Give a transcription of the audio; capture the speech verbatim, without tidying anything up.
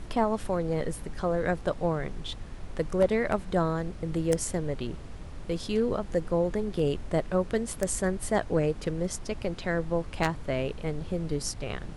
California is the color of the orange, the glitter of dawn in the Yosemite, the hue of the Golden Gate that opens the Sunset Way to mystic and terrible Cathay in Hindustan.